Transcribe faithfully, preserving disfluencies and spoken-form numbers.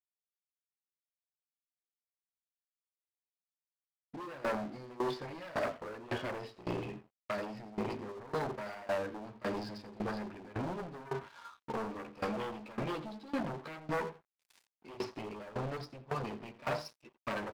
Mira, me gustaría poder viajar a este países de Europa, algunos países asiáticos del primer mundo o Norteamérica. No, yo estoy buscando este, algunos tipos de becas para